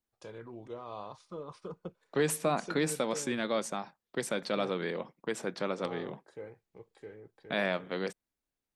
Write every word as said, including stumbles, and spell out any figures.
Teleluca. Questa, Questo è questa posso dire una divertente. cosa? Questa già la Eh. sapevo, questa già la Ah, sapevo. ok, ok, ok, Eh, ok. vabbè,